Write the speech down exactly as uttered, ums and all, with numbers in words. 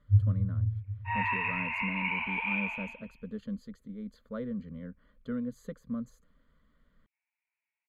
twenty-ninth. When she arrives, Mann will be I S S Expedition sixty-eight's flight engineer during a six-month